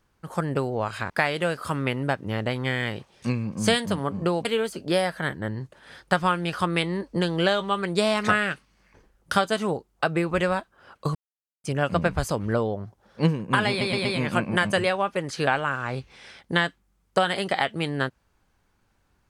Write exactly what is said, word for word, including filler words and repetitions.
คนดูอะค่ะไกด์โดยคอมเมนต์แบบเนี้ยได้ง่ายเช่นสมมติดูไม่ได้รู้สึกแย่ขนาดนั้นแต่พอมีคอมเมนต์หนึ่งเริ่มว่ามันแย่มากเขาจะถูกอบิวไปด้วยว่าเออจริงแล้วก็ไปผสมโลงอะไรอย่างเงี้ยอย่างเงี้ยเขาน่าจะเรียกว่าเป็นเชื้อร้ายนะตอนนั้นเองกับแอดมินนะ